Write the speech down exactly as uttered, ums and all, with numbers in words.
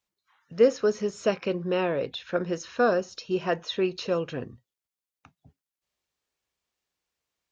This was his second marriage. From his first he had three children.